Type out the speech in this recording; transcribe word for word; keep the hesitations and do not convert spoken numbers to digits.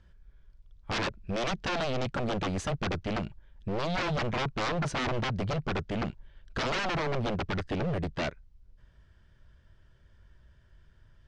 அவர் நினைத்தாலே இனிக்கும் என்ற இசைப்படத்திலும், நீயா என்ற பாம்பு சார்ந்த திகில் படத்திலும், கல்யாணராமன் என்ற படத்திலும் நடித்தார்.